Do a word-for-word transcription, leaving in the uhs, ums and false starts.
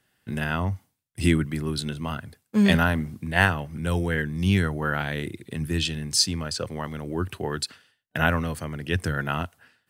now, he would be losing his mind. Mm-hmm. And I'm now nowhere near where I envision and see myself and where I'm going to work towards. And I don't know if I'm going to get there or not.